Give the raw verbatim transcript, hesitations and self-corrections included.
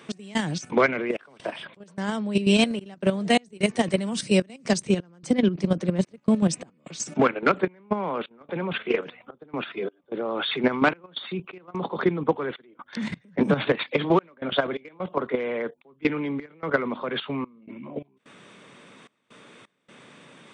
Buenos días. Buenos días, ¿cómo estás? Pues nada, muy bien. Y la pregunta es directa. ¿Tenemos fiebre en Castilla-La Mancha en el último trimestre? ¿Cómo estamos? Bueno, no tenemos no tenemos fiebre, no tenemos fiebre, pero sin embargo sí que vamos cogiendo un poco de frío. Entonces, es bueno que nos abriguemos porque viene un invierno que a lo mejor es un, un